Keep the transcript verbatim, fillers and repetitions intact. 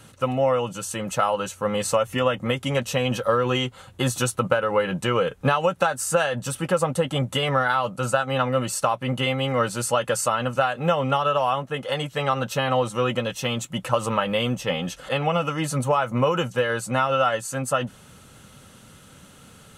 the more it'll just seem childish for me. So I feel like making a change early is just the better way to do it. Now with that said, just because I'm taking gamer out, does that mean I'm gonna be stopping gaming, or is this like a sign of that? No, not at all. I don't think anything on the channel is really gonna change because of my name change. And one of the reasons why I've motive there is now that I, since I